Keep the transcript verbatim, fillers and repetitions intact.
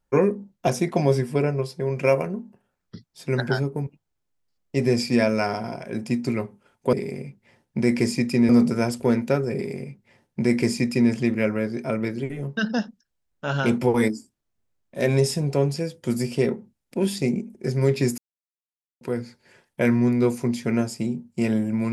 así como si fuera, no sé, un rábano. Se lo Ajá. empezó a comer. Y decía la, el título de, de que sí tienes, no te das cuenta de, de que sí tienes libre albed- albedrío. Y Ajá. pues en ese entonces, pues dije, pues sí, es muy chistoso, pues el mundo funciona así y el mundo